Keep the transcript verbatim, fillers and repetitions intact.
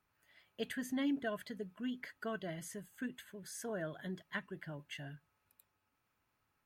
It was named after the Greek goddess of fruitful soil and agriculture.